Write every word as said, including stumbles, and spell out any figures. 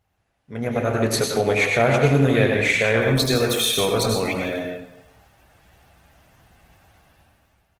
Мне понадобится помощь каждого, но я обещаю вам сделать все возможное.